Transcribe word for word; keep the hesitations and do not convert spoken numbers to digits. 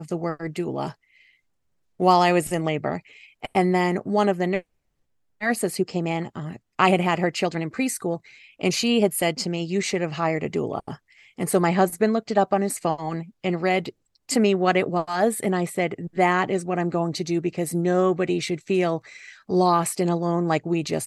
of the word doula while I was in labor. And then one of the nurses who came in, uh, I had had her children in preschool, and she had said to me, you should have hired a doula. And so my husband looked it up on his phone and read to me what it was. And I said, that is what I'm going to do, because nobody should feel lost and alone like we just